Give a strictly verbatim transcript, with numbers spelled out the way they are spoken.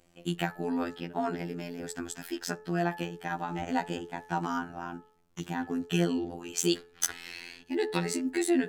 ikä kulloinkin on. Eli meillä ei olisi tämmöistä fiksattua eläkeikää, vaan meidän eläkeikä tavallaan ikään kuin kelluisi. Ja nyt olisin kysynyt